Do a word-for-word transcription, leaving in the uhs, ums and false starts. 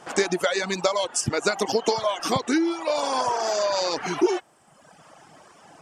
دفاعية من دالوت، ما زالت الخطورة خطيرة.